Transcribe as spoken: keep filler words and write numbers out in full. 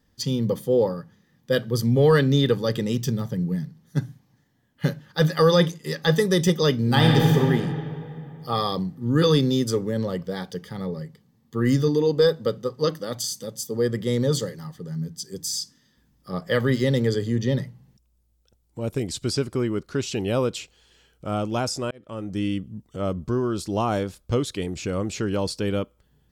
team before that was more in need of like an eight to nothing win. I th- or like, I think they take like nine to three. Um, really needs a win like that to kind of like breathe a little bit. But the, look, that's that's the way the game is right now for them. It's it's uh, every inning is a huge inning. Well, I think specifically with Christian Yelich, uh, last night on the uh, Brewers Live post-game show, I'm sure y'all stayed up